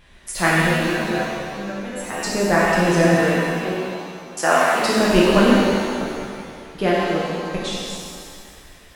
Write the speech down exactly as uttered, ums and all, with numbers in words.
It's time to leave. The prince had to go back to his own room. So he took a big one, again looking at pictures.